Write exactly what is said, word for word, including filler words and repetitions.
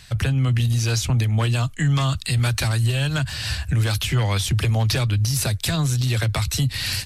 La pleine mobilisation des moyens humains et matériels. L'ouverture supplémentaire de dix à quinze lits répartis